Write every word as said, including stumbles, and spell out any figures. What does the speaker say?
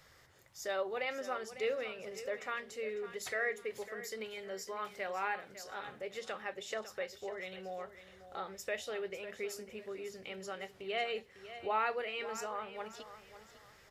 So what Amazon so, is what doing Amazon is, is they're trying to they're discourage trying people from sending in those long tail items. Um, they just don't have the shelf space for it anymore, um, especially with the increase in people using Amazon F B A. Why would Amazon want to keep